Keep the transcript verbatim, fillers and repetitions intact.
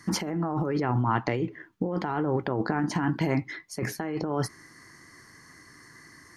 請我去油麻地窩打老道間餐廳食西多士